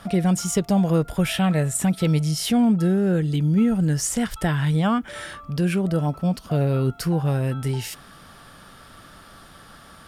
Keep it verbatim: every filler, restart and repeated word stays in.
Ok, vingt-six septembre prochain, la cinquième édition de Les murs ne servent à rien. Deux jours de rencontres autour des